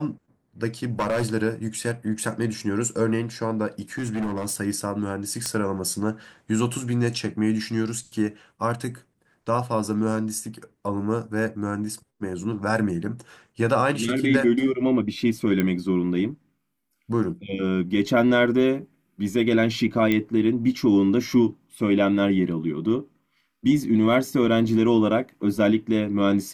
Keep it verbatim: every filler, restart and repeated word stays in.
daki barajları yükselt, yükseltmeyi düşünüyoruz. Örneğin şu anda iki yüz bin olan sayısal mühendislik sıralamasını yüz otuz bine çekmeyi düşünüyoruz ki artık daha fazla mühendislik alımı ve mühendis mezunu vermeyelim. Ya da aynı Ömer Bey şekilde bölüyorum ama bir şey söylemek zorundayım. buyurun. Ee, geçenlerde bize gelen şikayetlerin birçoğunda şu söylemler yer alıyordu. Biz üniversite öğrencileri olarak özellikle mühendislik